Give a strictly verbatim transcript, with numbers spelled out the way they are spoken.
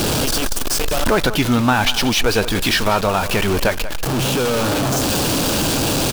Rajta kívül más csúcsvezetők is vád alá kerültek.